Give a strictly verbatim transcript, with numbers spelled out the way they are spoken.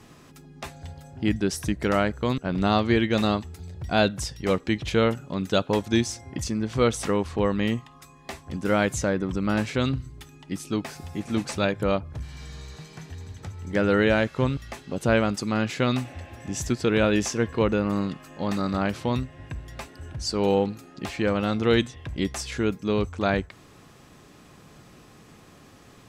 Hit the sticker icon, and now we're gonna add your picture on top of this. It's in the first row for me, in the right side of the mansion. It looks it looks like a gallery icon, but I want to mention this tutorial is recorded on, on an iPhone, so if you have an Android, it should look like